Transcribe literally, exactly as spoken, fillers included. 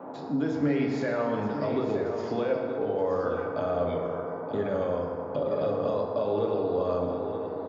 This may sound a little flip or, um, you know, a, a, a little